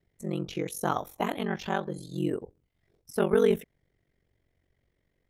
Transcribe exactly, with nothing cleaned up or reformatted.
listening to yourself. That inner child is you. So really, if